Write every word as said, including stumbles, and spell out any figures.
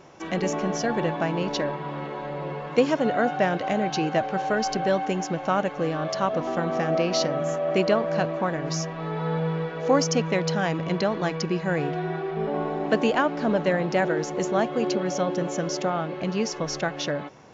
and is conservative by nature. They have an earthbound energy that prefers to build things methodically on top of firm foundations. They don't cut corners. Fours take their time and don't like to be hurried. But the outcome of their endeavors is likely to result in some strong and useful structure.